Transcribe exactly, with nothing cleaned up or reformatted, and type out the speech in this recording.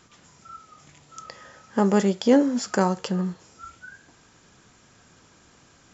абориген с галкиным